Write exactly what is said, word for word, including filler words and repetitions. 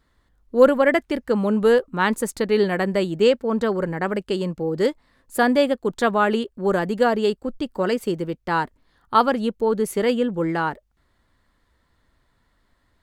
ஒரு வருடத்திற்கு முன்பு மான்செஸ்டரில் நடந்த இதேபோன்ற ஒரு நடவடிக்கையின் போது சந்தேகக் குற்றவாளி ஓர் அதிகாரியை குத்திக் கொலை செய்துவிட்டார், அவர் இப்போது சிறையில் உள்ளார்.